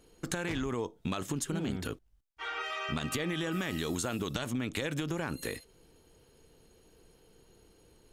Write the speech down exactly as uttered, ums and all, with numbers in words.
portare il loro malfunzionamento. Mm. Mantienili al meglio usando Dove Men Care deodorante.